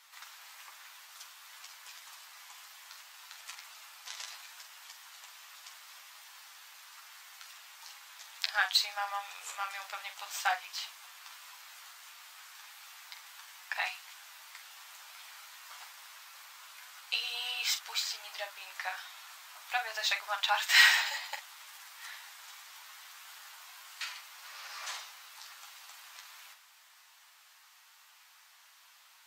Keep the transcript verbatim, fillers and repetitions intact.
Aha, czyli mam, mam, mam ją pewnie podsadzić. Okej. I spuści mi drabinkę. Prawie też jak w Uncharted.